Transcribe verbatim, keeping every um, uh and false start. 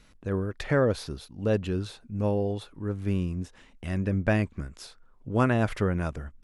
There were terraces, ledges, knolls, ravines, and embankments, one after another,